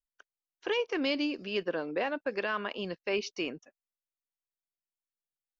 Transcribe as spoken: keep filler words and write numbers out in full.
Freedtemiddei wie der in bernepregramma yn 'e feesttinte.